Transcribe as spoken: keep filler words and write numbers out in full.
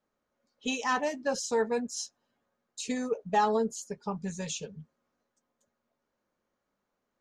He added the servants to balance the composition.